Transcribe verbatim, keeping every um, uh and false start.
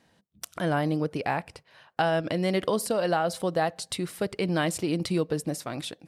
aligning with the act. Um, and then it also allows for that to fit in nicely into your business function.